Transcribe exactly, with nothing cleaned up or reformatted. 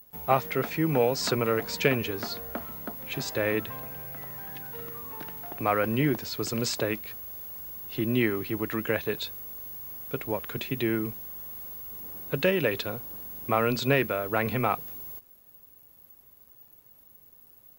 After a few more similar exchanges, she stayed. Mara knew this was a mistake. He knew he would regret it. But what could he do? A day later, Maren's neighbor rang him up.